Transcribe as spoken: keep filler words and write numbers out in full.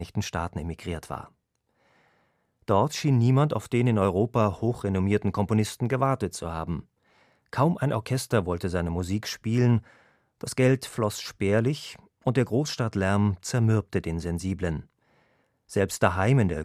Vereinigten Staaten emigriert war. Dort schien niemand auf den in Europa hochrenommierten Komponisten gewartet zu haben. Kaum ein Orchester wollte seine Musik spielen, das Geld floss spärlich und der Großstadtlärm zermürbte den Sensiblen. Selbst daheim in der